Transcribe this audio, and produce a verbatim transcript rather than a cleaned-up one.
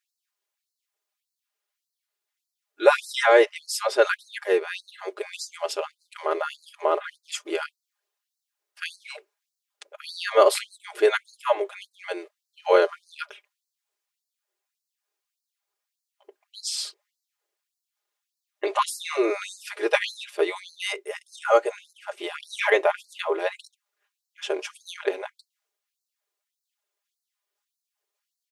لأ في عادي، بس مثلًا أكلك هيبقى إيه، ممكن نسيبه مثلًا معانا معانا حاجة نشويها. فاهمني؟ ياما أصلًا فين وفين مطعم ممكن ناكل منه، هو يعمل الأكل. بس. أنت أصلًا فكرتك هتيجي الفيوم ليه؟ يعني إيه الأماكن اللطيفة فيها؟ في حاجة أنت عارفها فيها قُلها لي كده عشان نشوف هناك.